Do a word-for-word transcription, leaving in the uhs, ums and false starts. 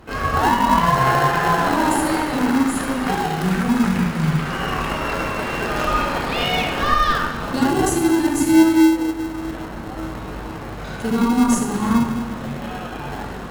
que vamos a